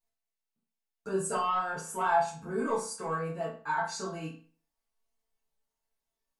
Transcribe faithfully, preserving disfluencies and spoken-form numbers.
bizarre slash brutal story that actually